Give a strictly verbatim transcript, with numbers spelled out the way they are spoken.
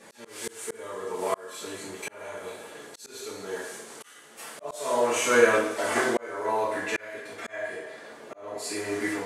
have a good fit over the large, so you can kind of have a system there. Also, I want to show you a, a good way to roll up your jacket to pack it. I don't see any people